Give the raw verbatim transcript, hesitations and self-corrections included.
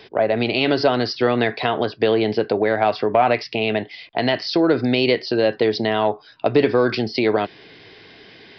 right? I mean, Amazon has thrown their countless billions at the warehouse robotics game, and, and that's sort of made it so that there's now a bit of urgency around